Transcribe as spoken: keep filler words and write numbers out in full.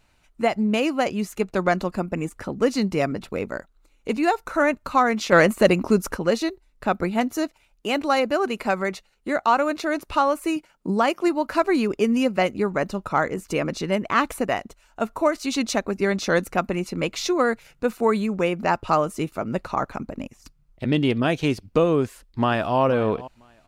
that may let you skip the rental company's collision damage waiver. If you have current car insurance that includes collision, comprehensive, and liability coverage, your auto insurance policy likely will cover you in the event your rental car is damaged in an accident. Of course, you should check with your insurance company to make sure before you waive that policy from the car companies. And Mindy, in my case, both my auto